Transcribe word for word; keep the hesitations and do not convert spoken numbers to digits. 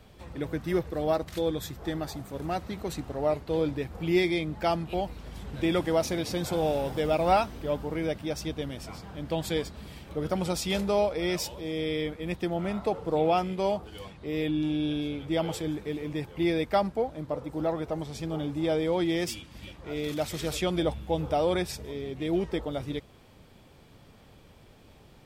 El objetivo es probar todos los sistemas informáticos y probar todo el despliegue en campo de lo que va a ser el censo de verdad, que va a ocurrir de aquí a siete meses. Entonces, lo que estamos haciendo es, eh, en este momento, probando el, digamos, el, el, el despliegue de campo. En particular, lo que estamos haciendo en el día de hoy es eh, la asociación de los contadores eh, de U T E con las directivas.